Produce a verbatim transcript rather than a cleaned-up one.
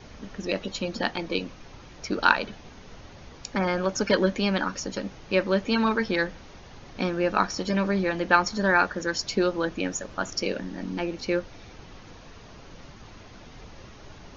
because we have to change that ending to "-ide." And let's look at lithium and oxygen. We have lithium over here, and we have oxygen over here, and they balance each other out because there's two of lithium, so plus two, and then negative two.